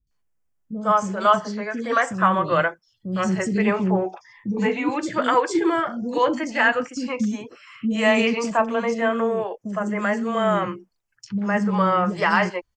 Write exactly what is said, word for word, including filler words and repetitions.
Nossa, nossa, chega, fiquei mais calma agora. Nossa, respirei um pouco. Bebi última, a última gota de água que tinha aqui. E aí a gente tá planejando fazer mais uma, mais uma viagem